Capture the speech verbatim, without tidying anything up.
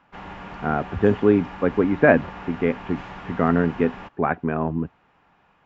Uh, potentially, like what you said, to get to, to garner and get blackmail